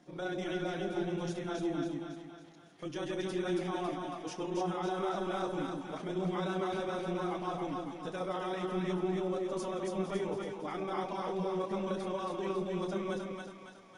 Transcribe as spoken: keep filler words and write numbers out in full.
بعد عبادكم واجتهادكم حجاج بيت الله الحرام، اشكروا الله على ما أولاكم واحمدوه على ما نباكم وأعطاكم. تتابع عليكم يوم واتصل بكم خيره، وعم عطاؤه وكملت فواضله وتمت